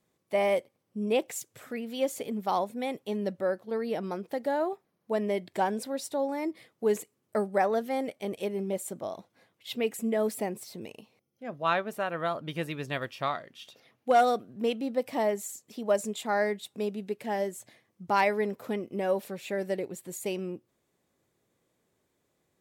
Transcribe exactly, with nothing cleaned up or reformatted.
that Nick's previous involvement in the burglary a month ago, when the guns were stolen, was irrelevant and inadmissible, which makes no sense to me. Yeah, why was that irrelevant? Because he was never charged. Well, maybe because he wasn't charged, maybe because Byron couldn't know for sure that it was the same